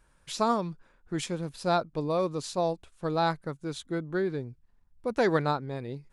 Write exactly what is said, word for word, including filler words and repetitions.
Some who should have sat below the salt for lack of this good breeding, but they were not many.